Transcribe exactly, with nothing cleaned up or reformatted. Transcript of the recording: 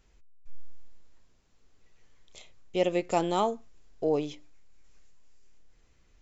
первый канал ой